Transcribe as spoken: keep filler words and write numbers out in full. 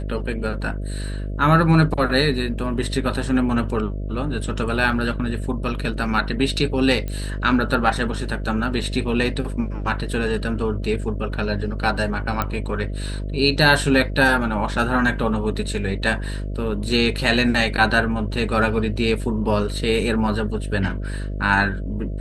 একটা অভিজ্ঞতা আমারও মনে পড়ে। যে তোমার বৃষ্টির কথা শুনে মনে পড়লো যে ছোটবেলায় আমরা যখন এই যে ফুটবল খেলতাম মাঠে, বৃষ্টি হলে আমরা তো আর বাসায় বসে থাকতাম না, বৃষ্টি হলেই তো মাঠে চলে যেতাম দৌড় দিয়ে ফুটবল খেলার জন্য, কাদায় মাখামাখি করে। তো এইটা আসলে একটা মানে অসাধারণ একটা অনুভূতি ছিল এটা। তো যে খেলেন নাই কাদার মধ্যে গড়াগড়ি দিয়ে ফুটবল, সে এর মজা বুঝবে না। আর